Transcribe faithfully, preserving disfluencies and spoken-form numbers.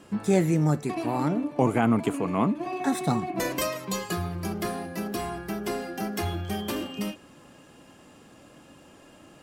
και δημοτικών οργάνων και φωνών. Αυτό.